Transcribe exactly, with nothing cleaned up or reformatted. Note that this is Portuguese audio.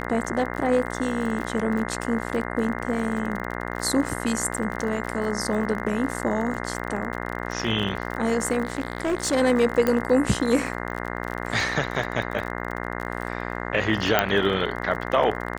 perto da praia que geralmente quem frequenta é surfista, então é aquelas ondas bem fortes e tal. Sim. Aí eu sempre fico quietinha na minha pegando conchinha. É Rio de Janeiro capital?